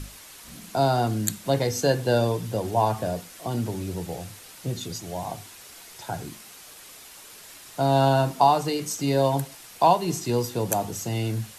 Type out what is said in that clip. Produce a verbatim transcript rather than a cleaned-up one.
Um, like I said, though, the lockup, unbelievable. It's just locked tight. Um, Oz eight steel. All these steels feel about the same.